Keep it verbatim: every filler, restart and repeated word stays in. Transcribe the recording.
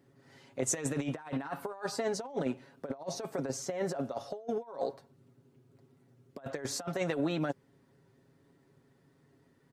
It says that he died not for our sins only, but also for the sins of the whole world. But there's something that we must